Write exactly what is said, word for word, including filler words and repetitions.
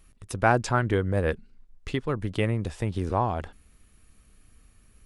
It's a bad time to admit it. People are beginning to think he's odd.